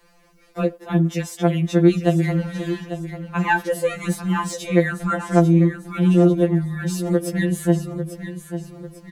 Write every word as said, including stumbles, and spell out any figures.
But I'm just starting to read them, and I have to say this past year, apart from you, a little bit more sports medicine.